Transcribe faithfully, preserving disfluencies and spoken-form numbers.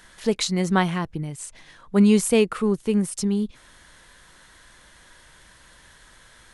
Affliction is my happiness. When you say cruel things to me,